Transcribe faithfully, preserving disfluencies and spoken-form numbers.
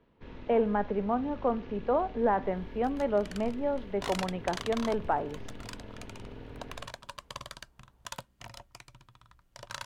El matrimonio concitó la atención de los medios de comunicación del país.